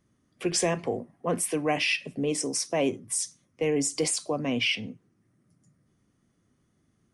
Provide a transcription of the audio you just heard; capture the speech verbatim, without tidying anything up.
For example, once the rash of measles fades, there is desquamation.